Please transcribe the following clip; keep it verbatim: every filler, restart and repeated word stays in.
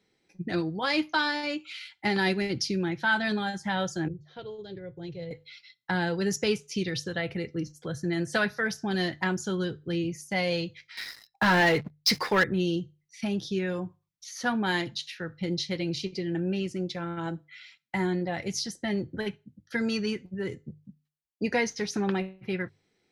no Wi-Fi. And I went to my father-in-law's house and I'm huddled under a blanket uh, with a space heater so that I could at least listen in. So I first want to absolutely say uh, to Courtney, thank you so much for pinch hitting. She did an amazing job. And uh, it's just been like, for me, the, the you guys are some of my favorite